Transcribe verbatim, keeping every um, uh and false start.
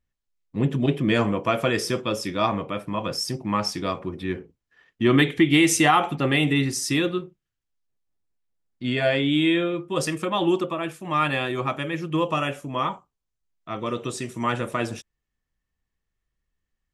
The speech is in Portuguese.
Muito, muito mesmo. Meu pai faleceu por causa do cigarro. Meu pai fumava cinco maços de cigarro por dia. E eu meio que peguei esse hábito também desde cedo. E aí, pô, sempre foi uma luta parar de fumar, né? E o rapé me ajudou a parar de fumar. Agora eu tô sem fumar já faz uns